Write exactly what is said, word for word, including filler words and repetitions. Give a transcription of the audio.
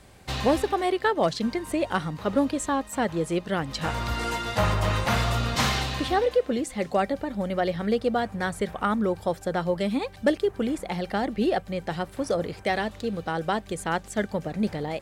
Voice of America Washington से अहम खबरों के साथ सादिया ज़ेब रांझा। पेशावर की पुलिस हेडक्वार्टर पर होने वाले हमले के बाद न सिर्फ आम लोग खौफजदा हो गए हैं, बल्कि पुलिस एहलकार भी अपने तहफ्फुज़ और इख्तियारात के मुतालबात के साथ सड़कों पर निकल आए।